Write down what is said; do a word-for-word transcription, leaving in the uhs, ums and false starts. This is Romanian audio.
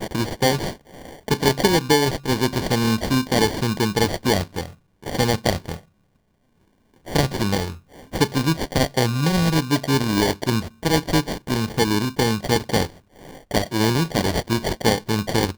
Hristos către cele douăsprezece seminții care sunt împrăștiate, sănătate. Frații mei, să priviți ca o mare bucurie când treceți prin felurite încercări, ca unii care știți că încercări